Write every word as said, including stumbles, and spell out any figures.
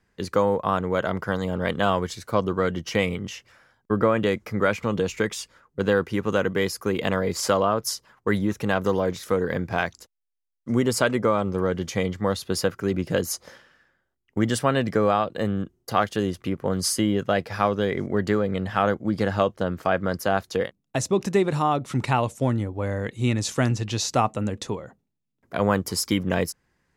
is go on what I'm currently on right now, which is called the Road to Change. We're going to congressional districts where there are people that are basically N R A sellouts, where youth can have the largest voter impact. We decided to go on the Road to Change more specifically because we just wanted to go out and talk to these people and see like how they were doing and how we could help them five months after. I spoke to David Hogg from California, where he and his friends had just stopped on their tour. I went to Steve Knight's.